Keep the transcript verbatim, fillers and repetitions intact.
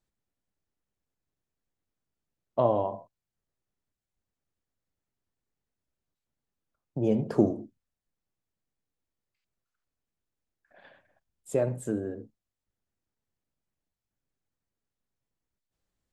哦，粘土这样子。